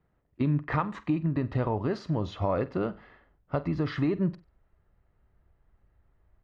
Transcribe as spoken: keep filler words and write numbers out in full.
Im Kampf gegen den Terrorismus heute hat dieser Schweden